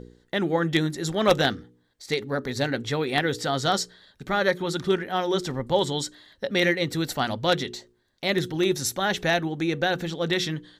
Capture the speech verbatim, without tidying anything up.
and Warren Dunes is one of them. State Representative Joey Andrews tells us the project was included on a list of proposals that made it into its final budget. Andrews believes the splash pad will be a beneficial addition